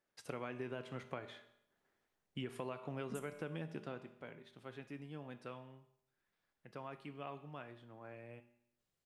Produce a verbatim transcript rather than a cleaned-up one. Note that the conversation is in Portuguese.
esse trabalho de idade dos meus pais. Ia falar com eles abertamente, eu estava tipo, pera, isto não faz sentido nenhum, então, então há aqui algo mais, não é?